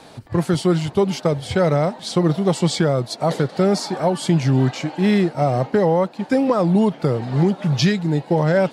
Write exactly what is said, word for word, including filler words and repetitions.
Professores de todo o estado do Ceará, sobretudo associados à FETANSE, ao Sindiúti e à APEOC, tem uma luta muito digna e correta